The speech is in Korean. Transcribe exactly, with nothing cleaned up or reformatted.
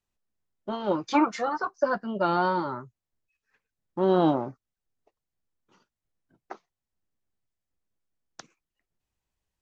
어, 김 주석사 하든가, 어,